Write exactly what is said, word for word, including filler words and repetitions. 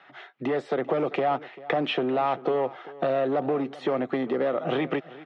di essere quello che ha cancellato eh, l'abolizione, quindi di aver ripristinato